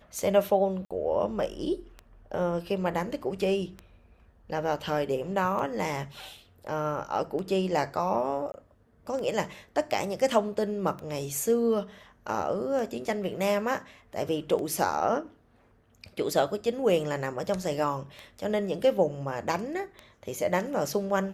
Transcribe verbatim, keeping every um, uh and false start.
Xenophon của Mỹ uh, khi mà đánh tới Củ Chi. Là vào thời điểm đó là uh, ở Củ Chi là có có nghĩa là tất cả những cái thông tin mật ngày xưa ở chiến tranh Việt Nam á, tại vì trụ sở trụ sở của chính quyền là nằm ở trong Sài Gòn, cho nên những cái vùng mà đánh á, thì sẽ đánh vào xung quanh